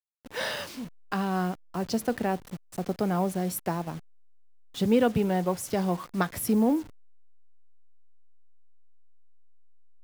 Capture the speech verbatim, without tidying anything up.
A, ale častokrát sa toto naozaj stáva. Že my robíme vo vzťahoch maximum